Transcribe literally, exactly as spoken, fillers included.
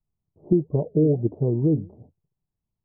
superorbital ridge.